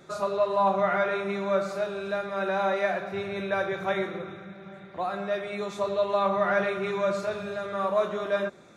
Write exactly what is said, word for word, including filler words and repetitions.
صلى الله عليه وسلم لا يأتي إلا بخير. رأى النبي صلى الله عليه وسلم رجلا